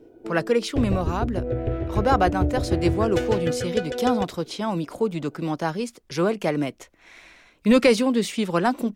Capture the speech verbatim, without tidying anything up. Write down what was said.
Pour la collection Mémorable, Robert Badinter se dévoile au cours d'une série de quinze entretiens au micro du documentariste Joël Calmette. Une occasion de suivre